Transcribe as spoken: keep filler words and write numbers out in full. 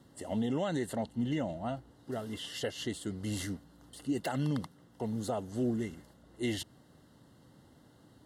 On est loin des trente millions hein, pour aller chercher ce bijou, ce qui est à nous, qu'on nous a volé. Et